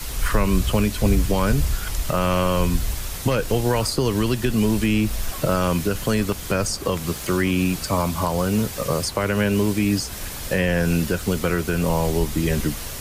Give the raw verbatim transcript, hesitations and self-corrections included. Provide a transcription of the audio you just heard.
from twenty twenty-one. Um, but overall, still a really good movie. Um, definitely the best of the three Tom Holland uh, Spider-Man movies, and definitely better than all of the Andrew